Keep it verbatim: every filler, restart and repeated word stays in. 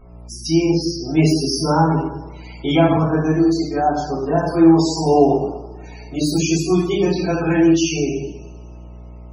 здесь вместе с нами. И я благодарю Тебя, что для Твоего Слова не существует никаких ограничений.